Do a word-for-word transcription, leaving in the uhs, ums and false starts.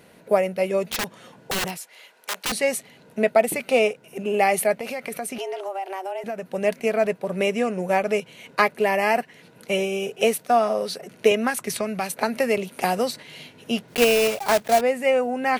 cuarenta y ocho horas. Entonces, me parece que la estrategia que está siguiendo el gobernador es la de poner tierra de por medio en lugar de aclarar eh, estos temas que son bastante delicados y que a través de una